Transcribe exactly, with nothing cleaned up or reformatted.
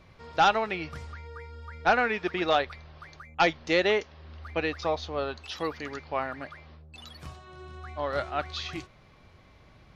not only not only to be like, I did it, but it's also a trophy requirement or a, a cheat.